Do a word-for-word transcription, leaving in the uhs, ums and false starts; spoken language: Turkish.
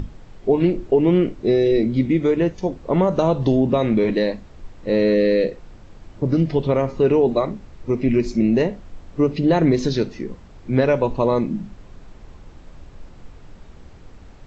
Onun onun e, gibi böyle çok ama daha doğudan böyle e, kadın fotoğrafları olan profil resminde profiller mesaj atıyor. Merhaba falan